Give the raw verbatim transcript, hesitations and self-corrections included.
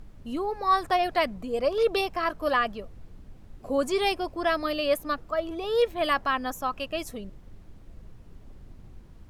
यो मल त एउटा धेरै बेकारको लाग्यो। खोजिरहेको कुरा मैले यसमा कहिल्यै फेला पार्न सकेकै छुइँन।